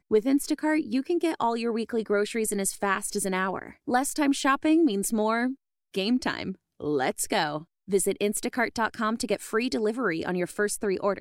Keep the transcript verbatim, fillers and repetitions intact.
With Instacart, you can get all your weekly groceries in as fast as an hour. Less time shopping means more game time. Let's go. Visit instacart dot com to get free delivery on your first three orders.